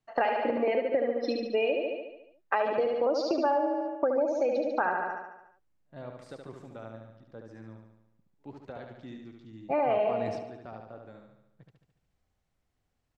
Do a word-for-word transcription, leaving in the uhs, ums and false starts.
atrai primeiro pelo que vê, aí depois que vai conhecer de fato. É, para se aprofundar, né? Que está dizendo por trás do que, do que é. a palestra está tá dando.